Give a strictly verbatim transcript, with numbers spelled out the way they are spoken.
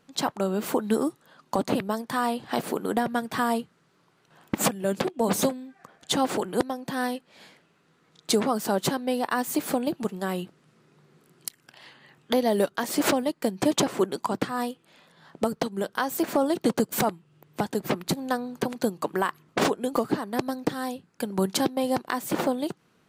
trọng đối với phụ nữ có thể mang thai hay phụ nữ đang mang thai. Phần lớn thuốc bổ sung cho phụ nữ mang thai chứa khoảng sáu trăm mi li gam axit folic một ngày. Đây là lượng axit folic cần thiết cho phụ nữ có thai, bằng tổng lượng axit folic từ thực phẩm và thực phẩm chức năng thông thường cộng lại. Phụ nữ có khả năng mang thai cần bốn trăm mi li gam axit folic